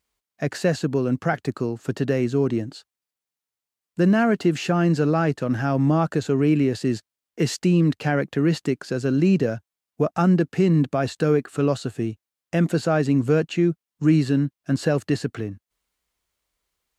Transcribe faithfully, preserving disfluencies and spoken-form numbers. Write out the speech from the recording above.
accessible and practical for today's audience. The narrative shines a light on how Marcus Aurelius's esteemed characteristics as a leader were underpinned by Stoic philosophy, emphasizing virtue, reason, and self-discipline.